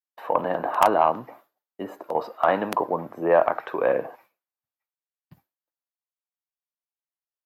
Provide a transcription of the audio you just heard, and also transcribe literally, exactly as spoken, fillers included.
von Herrn Hallam ist aus einem Grund sehr aktuell.